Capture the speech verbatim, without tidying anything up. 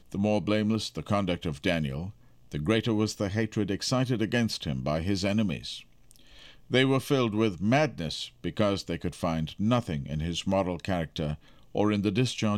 The more blameless the conduct of Daniel, the greater was the hatred excited against him by his enemies. They were filled with madness because they could find nothing in his moral character or in the discharge